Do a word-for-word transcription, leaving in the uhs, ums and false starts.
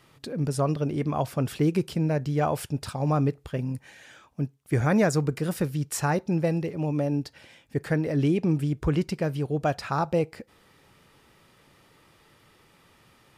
im Besonderen eben auch von Pflegekindern, die ja oft ein Trauma mitbringen. Und wir hören ja so Begriffe wie Zeitenwende im Moment. Wir können erleben, wie Politiker wie Robert Habeck